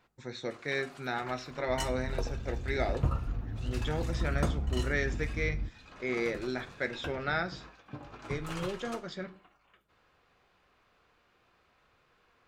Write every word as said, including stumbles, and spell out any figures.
profesor que nada más he trabajado en el sector privado, en muchas ocasiones ocurre es de que eh, las personas, en muchas ocasiones,